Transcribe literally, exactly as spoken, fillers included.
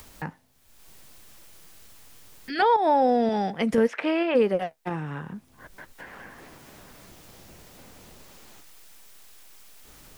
No, entonces, ¿qué era?